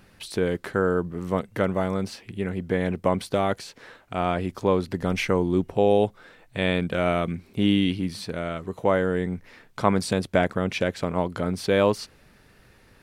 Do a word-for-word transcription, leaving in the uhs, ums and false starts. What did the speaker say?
to curb v- gun violence. You know, he banned bump stocks. Uh, he closed the gun show loophole, and um, he he's uh, requiring common sense background checks on all gun sales.